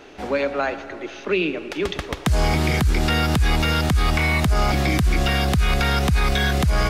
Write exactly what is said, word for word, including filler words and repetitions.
The way of life can be free and beautiful.